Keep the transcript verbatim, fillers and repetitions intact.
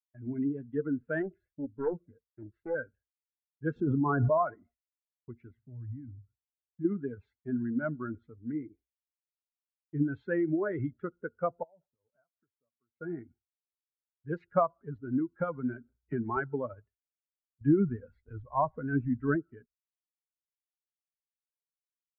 And when he had given thanks, he broke it and said, "This is my body, which is for you. Do this in remembrance of me." In the same way, he took the cup also after supper, saying, "This cup is the new covenant in my blood. Do this as often as you drink it